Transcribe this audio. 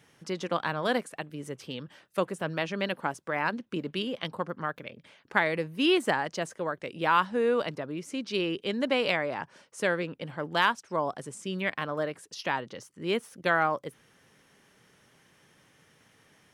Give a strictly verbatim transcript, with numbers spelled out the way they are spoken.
digital analytics at Visa team focused on measurement across brand, B two B, and corporate marketing. Prior to Visa, Jessica worked at Yahoo and W C G in the Bay Area, serving in her last role as a senior analytics strategist. This girl is